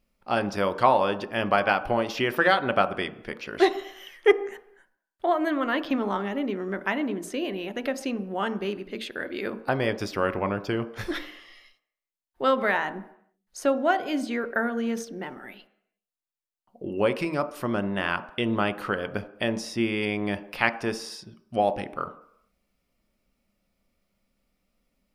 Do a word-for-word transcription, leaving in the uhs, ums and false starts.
Until college, and by that point, she had forgotten about the baby pictures. Well, and then when I came along, I didn't even remember. I didn't even see any. I think I've seen one baby picture of you. I may have destroyed one or two. Well, Brad, so what is your earliest memory? Waking up from a nap in my crib and seeing cactus wallpaper.